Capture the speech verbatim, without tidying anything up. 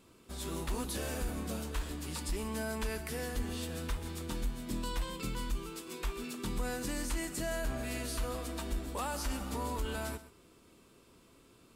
Sukuthemba isithina ngekhesha wenza isithembiso wasiphula